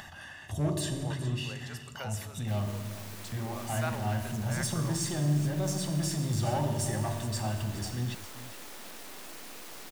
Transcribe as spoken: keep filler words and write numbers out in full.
prozüglich auf ihr eingreifen. Das ist so ein bisschen, ja, das ist so ein bisschen die Sorge, dass die Erwartungshaltung ist. Mensch,